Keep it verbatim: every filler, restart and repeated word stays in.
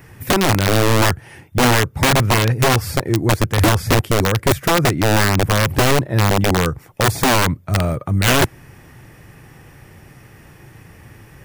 Finland, or you were part of the Hels- was it the Helsinki Orchestra that you were involved in, and you were also a, a American.